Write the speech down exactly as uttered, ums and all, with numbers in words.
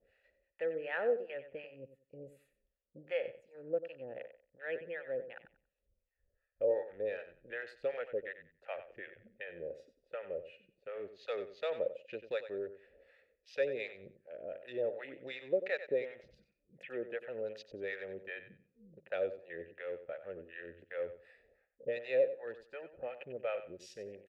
The reality of things is this. You're looking at it right here, right now. Oh man, there's so much I could talk to in this. So much. So, so, so much. Just like we're saying, uh, you know, we, we look at things through a different lens today than we did a thousand years ago, five hundred years ago. And yet we're still talking about the same